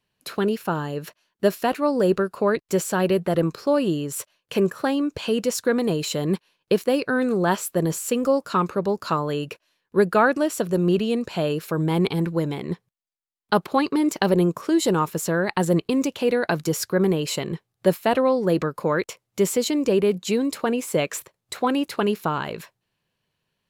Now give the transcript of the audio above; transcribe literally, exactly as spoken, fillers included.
twenty-five. The Federal Labor Court decided that employees can claim pay discrimination if they earn less than a single comparable colleague, regardless of the median pay for men and women. Appointment of an inclusion officer as an indicator of discrimination. The Federal Labor Court, decision dated June twenty-sixth, twenty twenty-five.